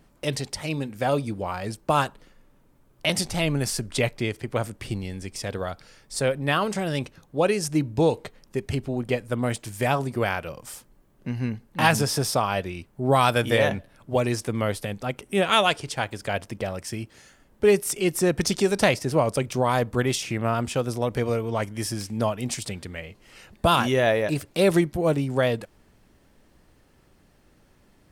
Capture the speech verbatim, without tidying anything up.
entertainment value-wise, but entertainment is subjective. People have opinions, et cetera. So now I'm trying to think, what is the book that people would get the most value out of mm-hmm. as mm-hmm. a society, rather than yeah. what is the most ent- like you know I like Hitchhiker's Guide to the Galaxy, but it's it's a particular taste as well. It's like dry British humor. I'm sure there's a lot of people that were like, this is not interesting to me. But yeah, yeah. if everybody read